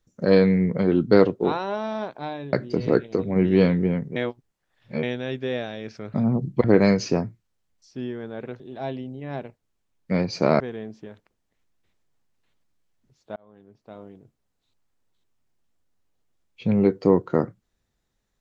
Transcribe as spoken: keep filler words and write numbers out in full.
en el verbo. Ah, ah, Exacto, exacto. bien, Muy bien, bien. bien, bien. Qué Eh, buena idea eso. ah, preferencia. Sí, buena. ref- Alinear Exacto. preferencia. Está bueno, está bueno. ¿Quién le toca?